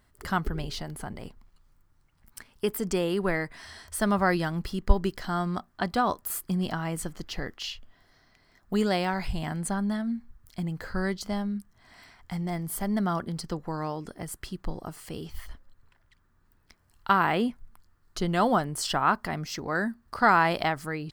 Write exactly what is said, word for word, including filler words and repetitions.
Confirmation Sunday. It's a day where some of our young people become adults in the eyes of the church. We lay our hands on them and encourage them, and then send them out into the world as people of faith. I, to no one's shock, I'm sure, cry every